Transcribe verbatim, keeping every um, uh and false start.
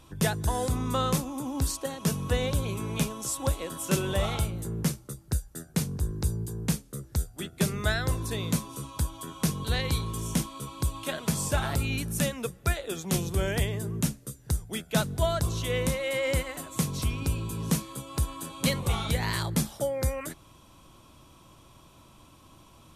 Got almost everything in Switzerland. We've got mountains, lakes, countrysides in the business land. We got watches, cheese in the Alphorn.